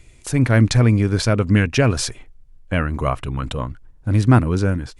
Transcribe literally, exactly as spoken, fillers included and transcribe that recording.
think I'm telling you this out of mere jealousy," Aaron Grafton went on, and his manner was earnest.